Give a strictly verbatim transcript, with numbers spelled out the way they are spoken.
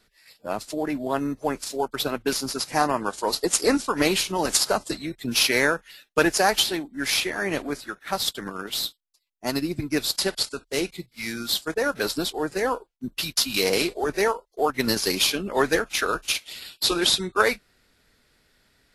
forty-one point four percent of businesses count on referrals. It's informational. It's stuff that you can share, but it's actually, you're sharing it with your customers, and it even gives tips that they could use for their business or their P T A or their organization or their church. So there's some great